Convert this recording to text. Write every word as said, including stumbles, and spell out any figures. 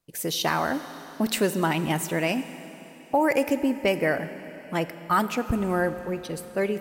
X's shower, which was mine yesterday. Or it could be bigger, like entrepreneur reaches thirty